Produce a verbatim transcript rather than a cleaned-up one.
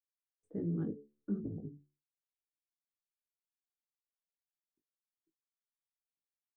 este animal.